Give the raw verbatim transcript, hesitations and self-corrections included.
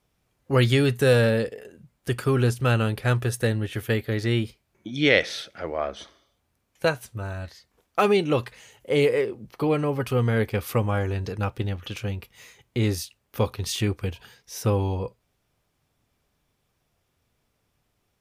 Were you the the coolest man on campus then with your fake I D? Yes, I was. That's mad. I mean, look, uh, going over to America from Ireland and not being able to drink is fucking stupid. So